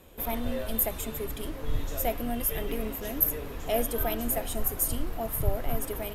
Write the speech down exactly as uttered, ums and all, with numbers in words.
defined in section fifty. Second one is undue influence as defined in section sixteen, or fraud as defined